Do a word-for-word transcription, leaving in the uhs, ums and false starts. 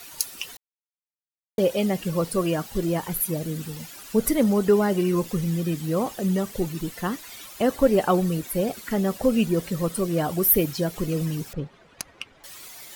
ena kihoto gya kuria aciarirwo gutire mundu wagirirwo kuhinyiririo na kugirika ekuria aumite kana kugirio kihoto gya gucenjia kuria umite